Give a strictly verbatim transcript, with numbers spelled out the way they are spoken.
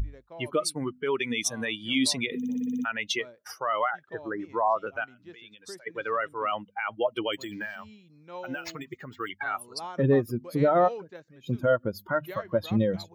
you've got someone with building these and they're using it to manage it proactively rather than being in a state where they're overwhelmed. And what do I do now? And that's when it becomes really powerful. It is. So our old definition therapists, part of our questionnaires,